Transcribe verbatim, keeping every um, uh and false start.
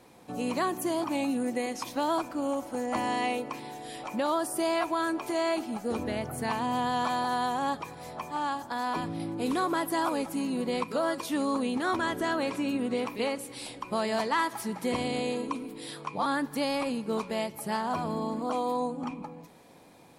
He don't tell me you the struggle for life. No say one day you go better. Ah, ah. It no matter what you they go through, it no matter what you they face for your life today. One day you go better. Oh.